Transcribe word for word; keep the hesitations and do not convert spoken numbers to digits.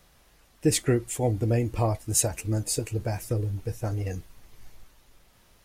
This group formed the main part of the settlements at Le Bethel and Bethanian.